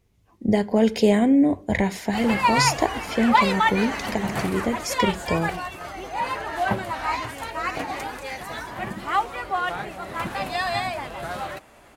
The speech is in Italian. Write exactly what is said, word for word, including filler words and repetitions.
Da qualche anno Raffaele Costa affianca alla politica l'attività di scrittore.